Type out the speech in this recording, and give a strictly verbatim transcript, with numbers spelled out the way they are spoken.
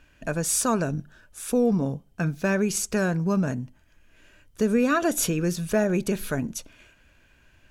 of a solemn, formal and very stern woman. The reality was very different.